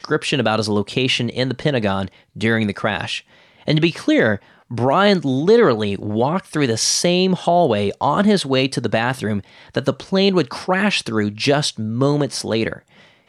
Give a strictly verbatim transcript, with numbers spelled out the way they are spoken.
description about his location in the Pentagon during the crash. And to be clear, Brian literally walked through the same hallway on his way to the bathroom that the plane would crash through just moments later.